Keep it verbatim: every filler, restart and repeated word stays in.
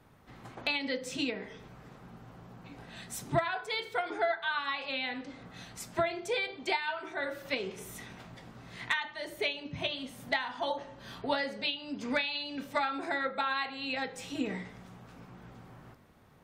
and a tear sprouted from her eye and sprinted down her face at the same pace that hope was being drained from her body. A tear